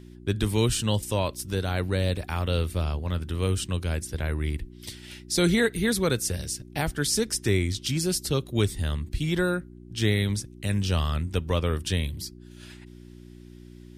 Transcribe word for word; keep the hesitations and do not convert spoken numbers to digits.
the devotional thoughts that I read out of uh, one of the devotional guides that I read. So here, here's what it says. After six days, Jesus took with him Peter, James, and John, the brother of James.